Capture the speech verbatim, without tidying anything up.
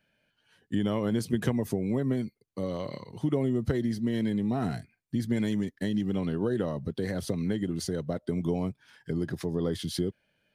You know, and it's been coming from women uh, who don't even pay these men any mind. These men ain't even, ain't even on their radar, but they have something negative to say about them going and looking for a relationship.